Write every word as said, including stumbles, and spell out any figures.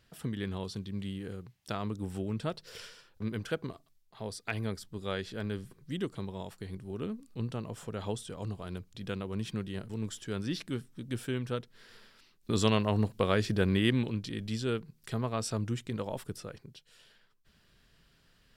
Familienhaus, in dem die äh, Dame gewohnt hat, im, im Treppenhaus-Eingangsbereich eine Videokamera aufgehängt wurde und dann auch vor der Haustür auch noch eine, die dann aber nicht nur die Wohnungstür an sich ge- gefilmt hat, sondern auch noch Bereiche daneben, und die, diese Kameras haben durchgehend auch aufgezeichnet.